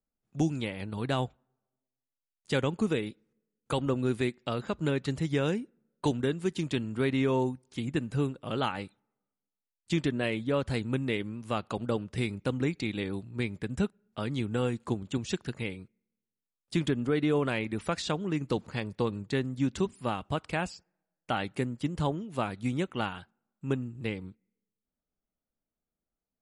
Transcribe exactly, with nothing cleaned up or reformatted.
buông nhẹ nỗi đau. Chào đón quý vị, cộng đồng người Việt ở khắp nơi trên thế giới cùng đến với chương trình radio Chỉ Tình Thương Ở Lại. Chương trình này do thầy Minh Niệm và cộng đồng thiền tâm lý trị liệu miền tỉnh thức ở nhiều nơi cùng chung sức thực hiện. Chương trình radio này được phát sóng liên tục hàng tuần trên YouTube và podcast tại kênh chính thống và duy nhất là Minh Niệm.